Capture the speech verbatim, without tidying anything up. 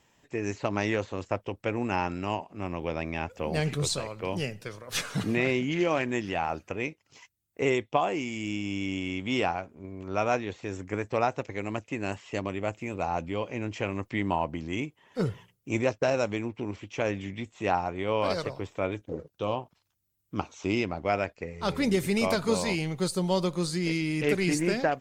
Insomma, io sono stato per un anno, non ho guadagnato neanche un soldo, niente proprio. Né io e né gli altri. E poi via, la radio si è sgretolata perché una mattina siamo arrivati in radio e non c'erano più i mobili. Uh. In realtà era venuto un ufficiale giudiziario Vero. a sequestrare tutto. Ma sì, ma guarda che... Ah, quindi è finita ricordo... così, in questo modo così è, triste? È finita